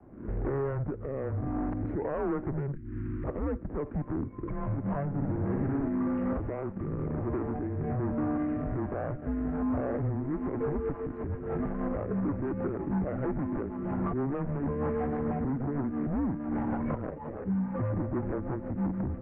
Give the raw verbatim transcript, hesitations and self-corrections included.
And um, so I recommend, I like to tell people the positive and negative about uh, whatever they may, may buy. Uh, with our culture system, uh, with that, uh, by hypertech, we're not making, we've made it smooth uh, with our culture system.